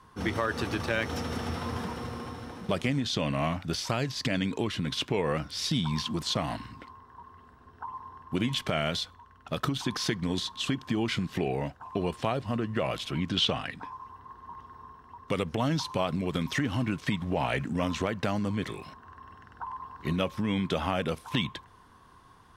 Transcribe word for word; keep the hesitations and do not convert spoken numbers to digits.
It'd be hard to detect. Like any sonar, the side-scanning Ocean Explorer sees with sound. With each pass, acoustic signals sweep the ocean floor over five hundred yards to either side. But a blind spot more than three hundred feet wide runs right down the middle. Enough room to hide a fleet